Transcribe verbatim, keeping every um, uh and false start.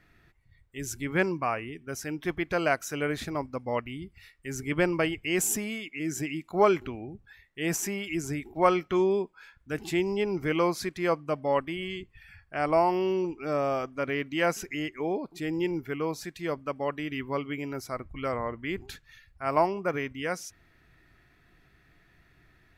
is given by the centripetal acceleration of the body is given by ac is equal to ac is equal to the change in velocity of the body along uh, the radius A O, change in velocity of the body revolving in a circular orbit along the radius